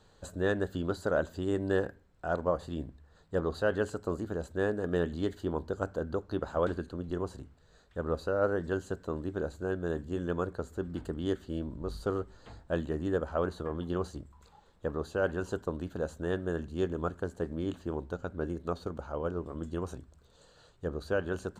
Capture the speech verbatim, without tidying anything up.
الأسنان في مصر ألفين وأربعة وعشرين. يبلغ سعر جلسة تنظيف الأسنان من الجيل في منطقة الدقي بحوالي ثلاثمائة جنيه مصري. يبلغ سعر جلسة تنظيف الأسنان من الجيل لمركز طبي كبير في مصر الجديدة بحوالي سبعمائة جنيه مصري. يبلغ سعر جلسة تنظيف الأسنان من الجيل لمركز تجميل في منطقة مدينة نصر بحوالي أربعمائة جنيه مصري. يبلغ سعر جلسة